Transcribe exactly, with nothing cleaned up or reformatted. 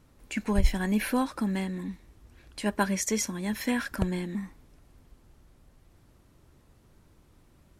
Tu pourrais faire un effort quand même. Tu vas pas rester sans rien faire quand même.